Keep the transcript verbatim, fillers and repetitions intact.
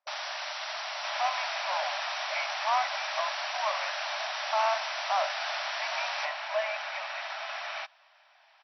A party of tourists pass us, singing and playing music.